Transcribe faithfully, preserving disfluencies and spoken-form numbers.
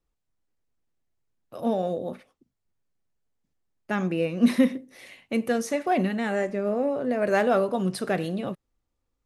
O también. Entonces, bueno, nada, yo la verdad lo hago con mucho cariño.